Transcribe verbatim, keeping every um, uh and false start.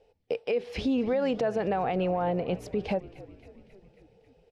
If he really doesn't know anyone, it's because